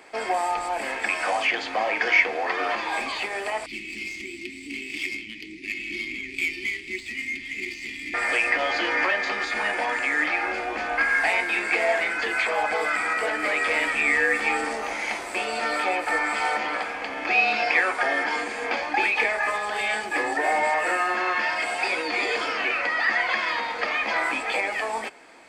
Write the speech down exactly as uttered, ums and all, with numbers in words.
Water. Be cautious by the shore. Be sure that because if friends who swim are near you and you get into trouble, then they can't hear you. Be careful. Be careful. Be careful in the water. Indeed. Be careful.